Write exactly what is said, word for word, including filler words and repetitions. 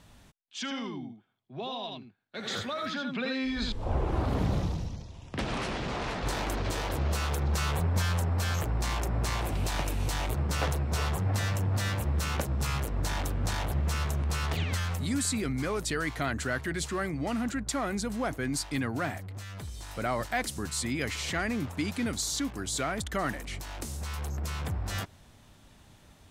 two, one, explosion, please! You see a military contractor destroying one hundred tons of weapons in Iraq. But our experts see a shining beacon of super-sized carnage.